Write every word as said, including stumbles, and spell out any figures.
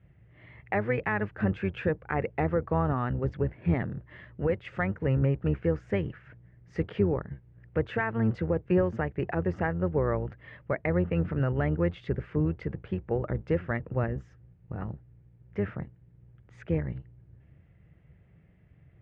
Every out-of-country trip I'd ever gone on was with him, which frankly made me feel safe, secure. But traveling to what feels like the other side of the world, where everything from the language to the food to the people are different was, well, different, scary.